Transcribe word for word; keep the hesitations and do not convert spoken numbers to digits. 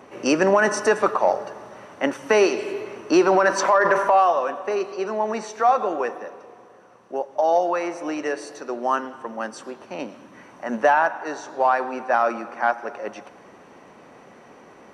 even when it's difficult, and faith, even when it's hard to follow, and faith, even when we struggle with it, will always lead us to the one from whence we came. And that is why we value Catholic education.